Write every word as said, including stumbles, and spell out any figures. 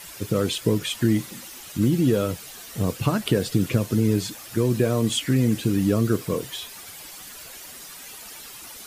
with our Spoke Street Media uh, podcasting company is go downstream to the younger folks.